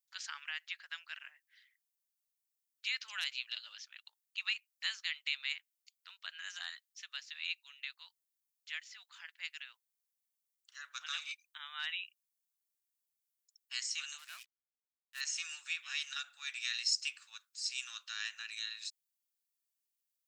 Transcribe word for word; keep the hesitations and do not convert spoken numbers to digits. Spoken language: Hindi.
का साम्राज्य खत्म कर रहा है। ये थोड़ा अजीब लगा बस मेरे को कि भाई दस घंटे में तुम पंद्रह साल से बसे हुए एक गुंडे को जड़ से उखाड़ फेंक रहे हो यार। बताइए हमारी ऐसी मूवी ऐसी मूवी भाई ना कोई रियलिस्टिक हो सीन होता है ना रियलिस्टिक